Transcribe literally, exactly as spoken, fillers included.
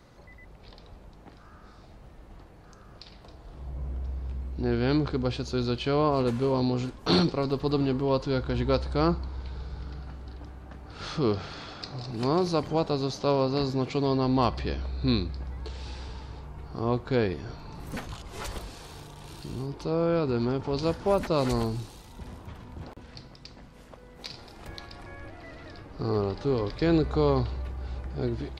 Nie wiem, chyba się coś zacięło, ale była może... prawdopodobnie była tu jakaś gadka. Fuh. No, zapłata została zaznaczona na mapie. Hmm. Okej. Okay. No to jadymy po zapłata, no. Dobra, tu okienko. Jak wi